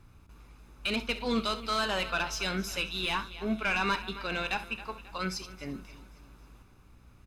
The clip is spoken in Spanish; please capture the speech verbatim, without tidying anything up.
En este punto, toda la decoración seguía un programa iconográfico consistente.